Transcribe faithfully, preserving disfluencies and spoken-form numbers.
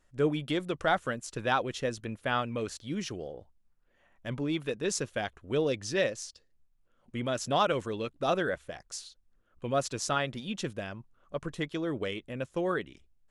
though we give the preference to that which has been found most usual, and believe that this effect will exist, we must not overlook the other effects, but must assign to each of them a particular weight and authority.